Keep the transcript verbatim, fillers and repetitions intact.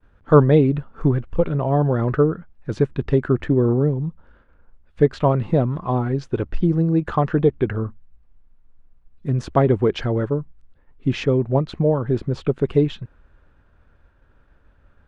Her maid, who had put an arm round her as if to take her to her room, fixed on him eyes that appealingly contradicted her. In spite of which, however, he showed once more his mystification.